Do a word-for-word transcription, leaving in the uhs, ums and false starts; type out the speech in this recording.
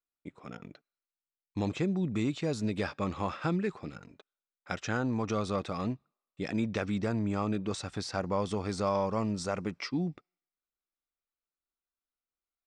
می‌کنند. ممکن بود به یکی از نگهبانها حمله کنند. هرچند مجازات آن، یعنی دویدن میان دو صف سرباز و هزاران ضرب چوب،